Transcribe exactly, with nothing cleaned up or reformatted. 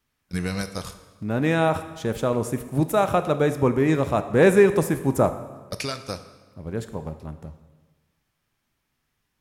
אני במתח. נניח שאפשר להוסיף קבוצה אחת לבייסבול בעיר אחת. באיזה עיר תוסיף קבוצה? אטלנטה. אבל יש כבר באטלנטה.